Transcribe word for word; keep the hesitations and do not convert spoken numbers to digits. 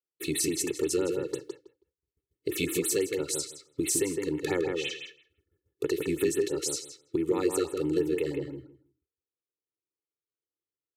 if you cease to preserve it. If you forsake us, we sink and perish. But if you visit us, we rise up and live again.